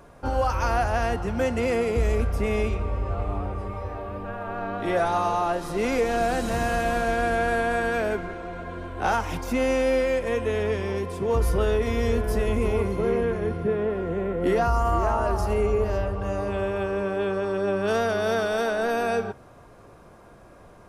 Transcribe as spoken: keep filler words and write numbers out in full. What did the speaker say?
وعد منيتي يا زينب احكي لك وصيتي يا زينب.